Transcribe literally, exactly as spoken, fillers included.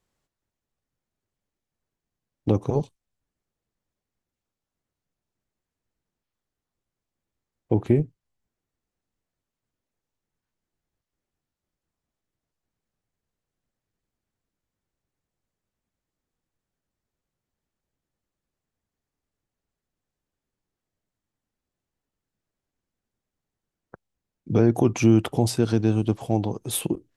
D'accord. Ok. Bah écoute, je te conseillerais déjà de prendre.